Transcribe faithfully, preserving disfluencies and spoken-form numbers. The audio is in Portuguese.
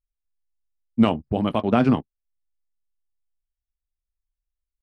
Não, por minha faculdade não.